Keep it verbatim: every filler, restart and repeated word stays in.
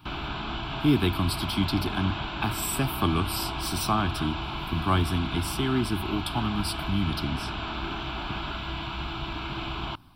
Here they constituted an acephalous society comprising a series of autonomous communities.